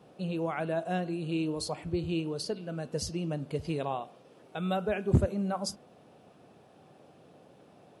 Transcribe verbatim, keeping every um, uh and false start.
وعلى آله وصحبه وسلم تسليما كثيرا. أما بعد، فإن أصل